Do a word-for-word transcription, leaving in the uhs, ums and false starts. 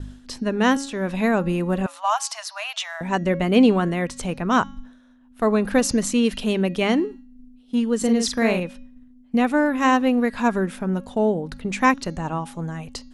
The master of Harrowby would have lost his wager had there been anyone there to take him up. For when Christmas Eve came again, he was in his grave, never having recovered from the cold contracted that awful night.